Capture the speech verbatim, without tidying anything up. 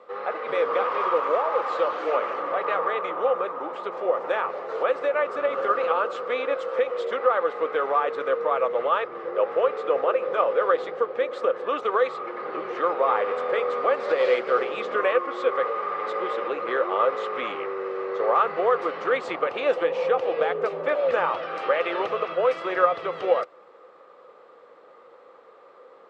I think he may have gotten into the wall at some point. Right now, Randy Ruhlman moves to fourth. Now, Wednesday nights at eight thirty on Speed, it's Pinks. Two drivers put their rides and their pride on the line. No points, no money. No, they're racing for pink slips. Lose the race, lose your ride. It's Pinks Wednesday at eight thirty Eastern and Pacific, exclusively here on Speed. So we're on board with Dreese, but he has been shuffled back to fifth now. Randy Ruhlman, the points leader, up to fourth.